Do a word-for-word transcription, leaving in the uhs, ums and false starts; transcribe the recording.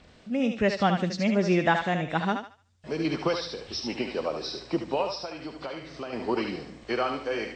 अपनी एक press conference में वजीर दाखिला ने कहा, मेरी रिक्वेस्ट है इस मीटिंग के हवाले से कि बहुत सारी जो काइट फ्लाइंग हो रही है ईरान